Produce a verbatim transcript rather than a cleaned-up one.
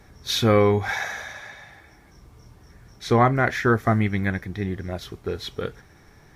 So, so I'm not sure if I'm even going to continue to mess with this, but